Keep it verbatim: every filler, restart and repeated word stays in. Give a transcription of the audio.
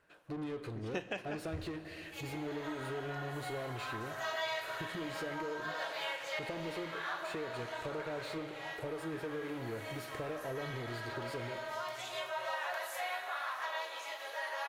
Bunu yapın diyor. Hani sanki bizim öyle bir zorunluluğumuz varmış gibi. Sanki o tam mesela şey yapacak. Para karşılığı parası neyse verelim diyor. Biz para alamıyoruz diyoruz ama.